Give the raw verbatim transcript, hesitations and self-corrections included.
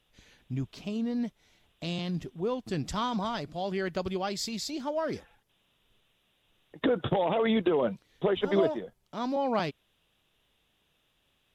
New Canaan and Wilton. Tom, hi. Paul here at W I C C. How are you? Good, Paul. How are you doing? Pleasure to be all, with you. I'm all right.